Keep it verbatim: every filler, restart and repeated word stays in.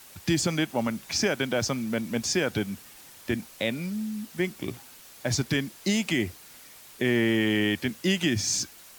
Det er sådan lidt, hvor man ser den der sådan, man, man ser den, den anden vinkel. Altså den ikke, øh, den ikke